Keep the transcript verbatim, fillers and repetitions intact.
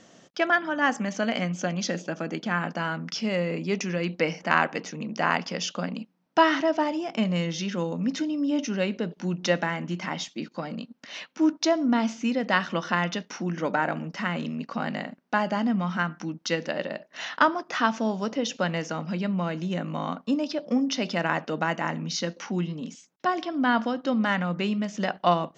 که من حالا از مثال انسانیش استفاده کردم که یه جورایی بهتر بتونیم درکش کنیم. بهره‌وری انرژی رو میتونیم یه جورایی به بودجه بندی تشبیه کنیم. بودجه مسیر دخل و خرج پول رو برامون تعیین میکنه. بدن ما هم بودجه داره. اما تفاوتش با نظام‌های مالی ما اینه که اون چه که رد و بدل میشه پول نیست، بلکه مواد و منابعی مثل آب،